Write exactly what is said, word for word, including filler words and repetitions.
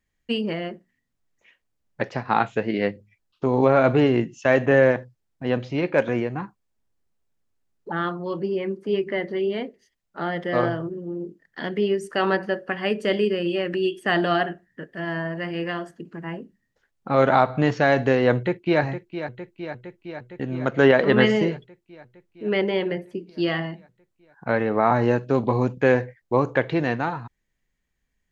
भी है। अच्छा, हाँ सही है। तो वह अभी शायद एमसीए कर रही है ना? हाँ, वो भी एमसीए कर रही है। और और अम, अभी उसका मतलब पढ़ाई चल ही रही है, अभी एक साल और अ, रहेगा उसकी पढ़ाई। और आपने शायद एमटेक किया है? इन- मतलब या और मैंने एमएससी? मैंने एमएससी किया है। अरे वाह, यह तो बहुत बहुत कठिन है ना।